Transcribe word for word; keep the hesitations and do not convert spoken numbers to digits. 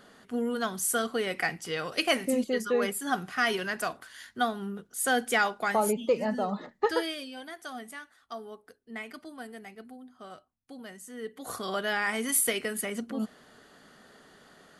步入那种社会的感觉。我一开始进对去的时候，我也对对是很怕有那种那种社交关系，，politic 就是那种，对有那种很像哦，我跟哪一个部门跟哪一个不合部门是不合的啊，还是谁跟谁是不合。嗯